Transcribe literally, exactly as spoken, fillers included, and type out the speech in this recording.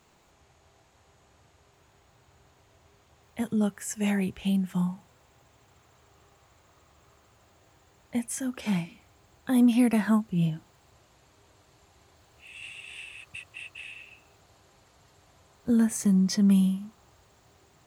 It looks very painful. It's okay. I'm here to help you. Shh, shh, shh. Listen to me.